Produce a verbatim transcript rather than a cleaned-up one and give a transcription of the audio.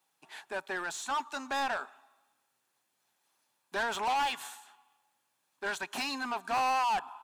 that there is something better. There's life. There's the kingdom of God.